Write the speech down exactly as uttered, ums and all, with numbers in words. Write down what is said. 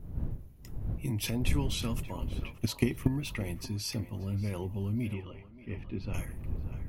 In sensual self-bondage, escape from restraints is simple and available immediately, if desired.